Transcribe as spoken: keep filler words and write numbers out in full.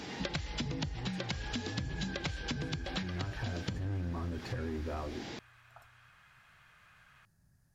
not have any monetary value.